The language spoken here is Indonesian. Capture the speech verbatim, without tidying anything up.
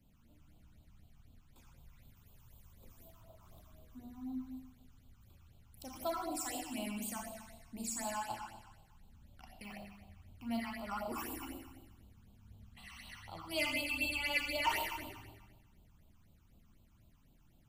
Hmm. Tapi kamu bisa ini ya, bisa bisa ya, gimana kalau aku aku yang bingung-bingung aja.